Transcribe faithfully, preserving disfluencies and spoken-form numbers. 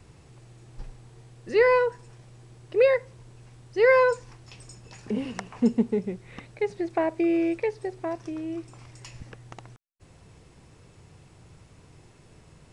Zero! Come here! Zero! Christmas Poppy! Christmas Poppy!